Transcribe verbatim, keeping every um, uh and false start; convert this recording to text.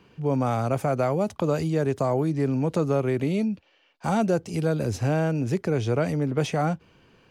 ومع رفع دعوات قضائية لتعويض المتضررين عادت إلى الأذهان ذكرى الجرائم البشعة